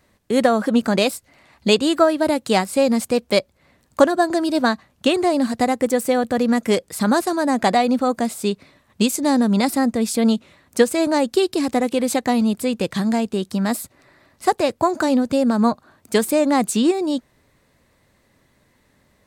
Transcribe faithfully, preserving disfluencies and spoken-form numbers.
有働文子です。レディーゴー茨城や聖なステップ。この番組では現代の働く女性を取り巻く様々な課題にフォーカスし、リスナーの皆さんと一緒に女性が生き生き働ける社会について考えていきます。さて今回のテーマも女性が自由に